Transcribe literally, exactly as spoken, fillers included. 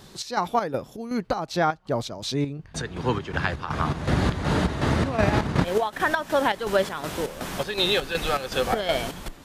吓坏了，呼吁大家要小心。这你会不会觉得害怕哈？会啊，我看到车牌就不会想要坐了。老师，你已经有认出那个车牌？对。